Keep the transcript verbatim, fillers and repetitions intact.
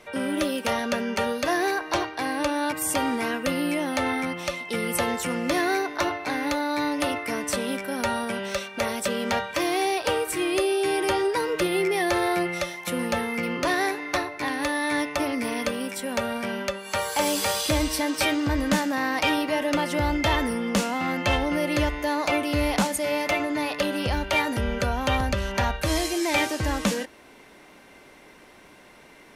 우리가 만들어 up scenario 이젠 조명이 꺼지고 마지막 페이지를 넘기면 조용히 막을 내리죠. 에이 괜찮지만은 않아. 이별을 마주한다는 건 오늘이었던 우리의 어제에 되는 내일이었다는 건 아프긴 해도 더 그래.